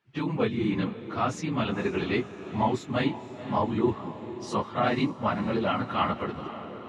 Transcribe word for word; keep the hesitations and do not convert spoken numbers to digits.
ഏറ്റവും വലിയ ഇനം ഖാസി മലനിരകളിലെ മൗസ്മൈ, മൗലൂഹ്, സൊഹ്റാരിൻ വനങ്ങളിലാണ് കാണപ്പെടുന്നത്.